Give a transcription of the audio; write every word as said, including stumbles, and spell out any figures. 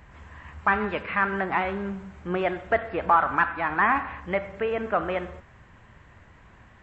bánh giờ khăn nâng anh miền bích chỉ bỏ mặt dạng ná nếp biên của miền